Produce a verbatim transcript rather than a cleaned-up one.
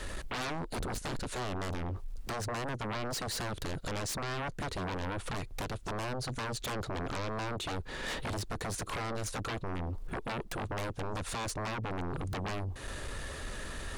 Well, it was that affair, madam. These men are the ones who served her, and I smile with pity when I reflect that if the names of those gentlemen are unknown to you, it is because the Queen has forgotten them, who ought to have made them the first noblemen of the realm.